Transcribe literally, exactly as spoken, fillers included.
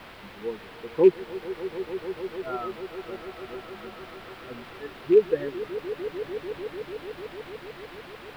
towards the coast. Um, and here's the